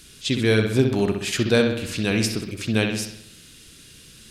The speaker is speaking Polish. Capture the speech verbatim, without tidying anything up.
właściwie wybór siódemki finalistów i finalistów